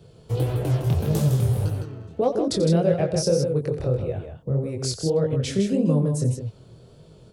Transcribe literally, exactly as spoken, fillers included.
Welcome to another episode of Wikipedia, where we explore intriguing moments in